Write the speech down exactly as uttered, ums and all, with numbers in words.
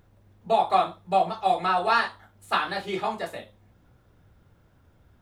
บอกก่อนบอกมาออกมาว่าสามนาทีห้องจะเสร็จ